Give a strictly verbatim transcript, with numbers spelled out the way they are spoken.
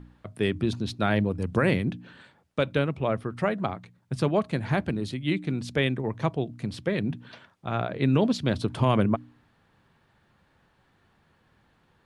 up their business name or their brand, but don't apply for a trademark. And so what can happen is that you can spend, or a couple can spend, uh, enormous amounts of time and money